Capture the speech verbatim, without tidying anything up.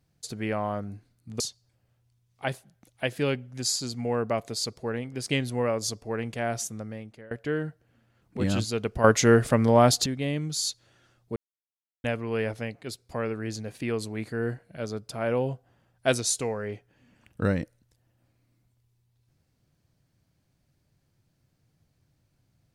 to be on this. I I feel like this is more about the supporting. This game's more about the supporting cast than the main character, which yeah. is a departure from the last two games. Which inevitably, I think, is part of the reason it feels weaker as a title, as a story. Right.